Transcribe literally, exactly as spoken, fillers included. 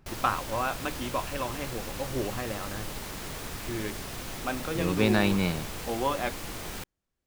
หรือเปล่าเพราะว่าเมื่อกี้บอกให้ลองให้โหผมก็โหให้แล้วนะคือมันก็ยังโอเวอร์แอค